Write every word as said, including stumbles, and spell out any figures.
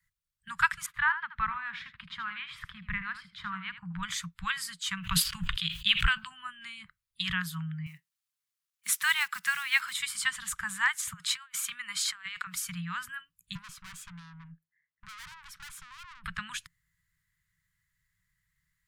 Но, как ни странно, порой ошибки человеческие приносят человеку больше пользы, чем поступки и продуманные, и разумные. История, которую я хочу сейчас рассказать, случилась именно с человеком серьезным и весьма семейным. Говорю весьма семейным, потому что